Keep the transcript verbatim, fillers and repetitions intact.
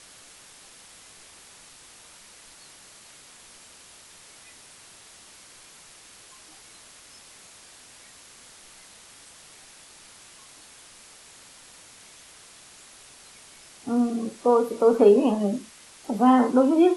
Ừ, tôi tôi thấy thật ra đối với